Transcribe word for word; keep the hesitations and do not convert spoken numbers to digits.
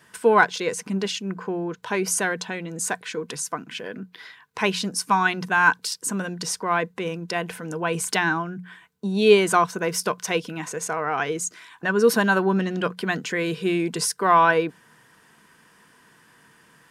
For actually, it's a condition called post-serotonin sexual dysfunction. Patients find that some of them describe being dead from the waist down years after they've stopped taking S S R Is. There was also another woman in the documentary who described